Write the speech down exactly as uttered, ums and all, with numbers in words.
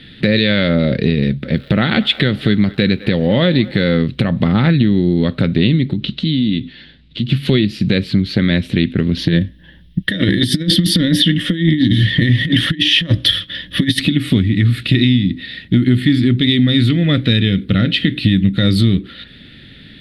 Matéria é, é prática? Foi matéria teórica? Trabalho acadêmico? O que que, que, que foi esse décimo semestre aí pra você? Cara, esse décimo semestre ele foi, ele foi chato. Foi isso que ele foi. Eu fiquei... Eu, eu, fiz, eu peguei mais uma matéria prática, que no caso...